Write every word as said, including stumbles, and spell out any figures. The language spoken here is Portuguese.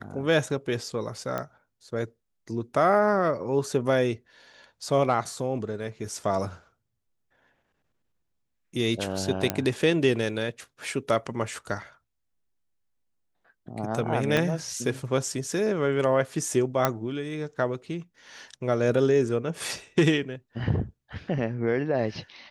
Ah, Conversa com a pessoa lá. Você, ah, você vai lutar ou você vai só na sombra, né? Que eles falam. E aí, tipo, você tem que ah, defender, né? Não é tipo chutar pra machucar. Que ah, também, mesmo né? Se você assim. for assim, você vai virar um U F C o bagulho e acaba que a galera lesiona feio, né? É verdade.